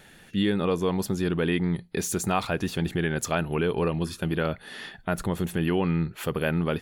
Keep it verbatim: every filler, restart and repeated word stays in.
spielen oder so, dann muss man sich halt überlegen, ist das nachhaltig, wenn ich mir den jetzt reinhole, oder muss ich dann wieder eins Komma fünf Millionen verbrennen, weil ich